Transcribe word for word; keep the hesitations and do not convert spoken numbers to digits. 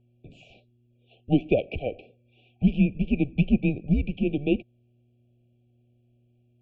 With that cup, we, we, begin, to, begin, we begin to make